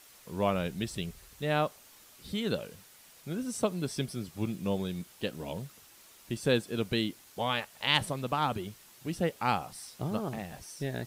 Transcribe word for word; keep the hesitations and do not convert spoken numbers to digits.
Rhino missing. Now, here though, now this is something the Simpsons wouldn't normally get wrong. He says it'll be my ass on the Barbie. We say ass, oh, not ass. Yeah,